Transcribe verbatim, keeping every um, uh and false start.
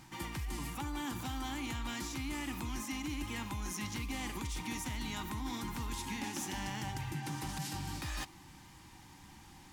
Vala vala yavaş yer, buzirige buziger, uç güzel yavun, uç güzel.